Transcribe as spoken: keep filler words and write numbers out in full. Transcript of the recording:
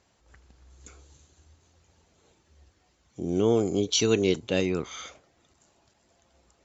ну ничего не даешь.